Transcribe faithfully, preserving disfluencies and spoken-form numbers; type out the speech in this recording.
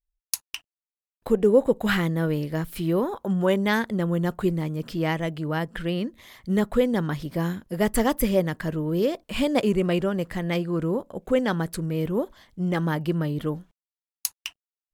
Kũndũ gũkũ kũhana wega biũ, mwena na mwena kwĩna nyeki ya rangi wa green na kwĩna mahiga. Gatagatĩ hena karũĩ, hena irĩma ironekana igũrũ, kwĩna matu merũ na mangĩ mairũ.